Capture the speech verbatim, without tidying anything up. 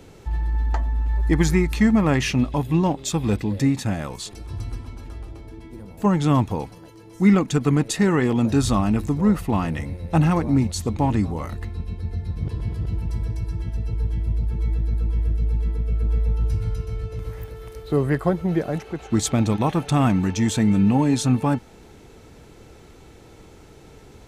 It was the accumulation of lots of little details. For example, we looked at the material and design of the roof lining and how it meets the bodywork. We spent a lot of time reducing the noise and vibration